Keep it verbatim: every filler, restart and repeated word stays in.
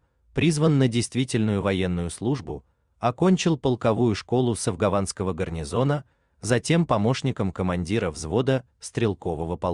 призван на действительную военную службу, окончил полковую школу Савгаванского гарнизона, затем помощником командира взвода стрелкового полка.